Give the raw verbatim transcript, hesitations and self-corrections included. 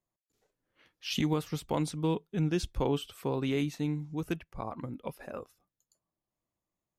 She was responsible in this post for liaising with the Department of Health.